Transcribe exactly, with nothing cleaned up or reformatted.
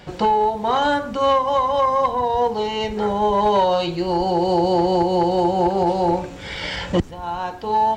Туман долиною, за туман